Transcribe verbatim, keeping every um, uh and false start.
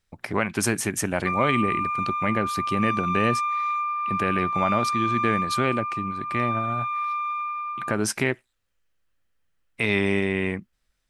Ok, bueno, entonces se, se le arrimó y le, y le preguntó, como, venga, ¿usted quién es? ¿Dónde es? Y entonces le dijo, como, "Ah, no, es que yo soy de Venezuela, que no sé qué, nada". El caso es que eh,